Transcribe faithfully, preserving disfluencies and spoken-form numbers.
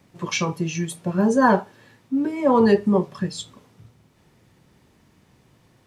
pour chanter juste par hasard, mais honnêtement presque.